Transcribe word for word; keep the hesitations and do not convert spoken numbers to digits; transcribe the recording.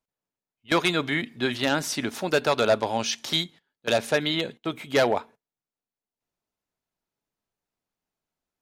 Yorinobu devient ainsi le fondateur de la branche Ki de la famille Tokugawa.